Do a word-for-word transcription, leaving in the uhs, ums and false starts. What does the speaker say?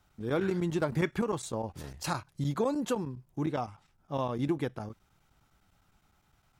열린민주당 대표로서 네. 자 이건 좀 우리가 어, 이루겠다.